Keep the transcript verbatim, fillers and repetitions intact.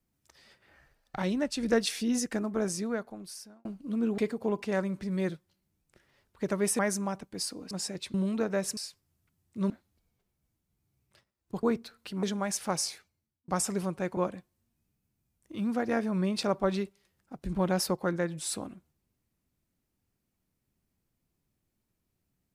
A inatividade física no Brasil é a condição número um. Por que, que eu coloquei ela em primeiro? Porque talvez você mais mata pessoas. No sétimo mundo é a décima. No oito, que seja mais fácil. Basta levantar agora. Invariavelmente ela pode aprimorar sua qualidade de sono.